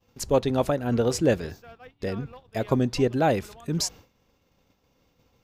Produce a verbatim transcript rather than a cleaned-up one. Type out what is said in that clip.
Spotting auf ein anderes Level, denn er kommentiert live im